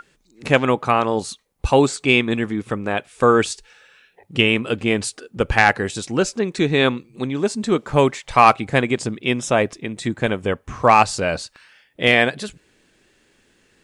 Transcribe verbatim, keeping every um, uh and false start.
Kevin O'Connell's post-game interview from that first game against the Packers. Just listening to him, when you listen to a coach talk, you kind of get some insights into kind of their process. And just